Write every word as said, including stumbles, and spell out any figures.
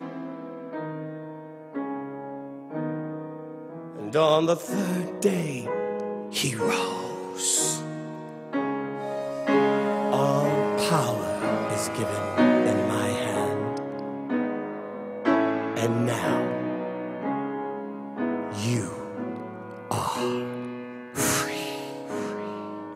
And on the third day he rose. All power is given in my hand. And now you are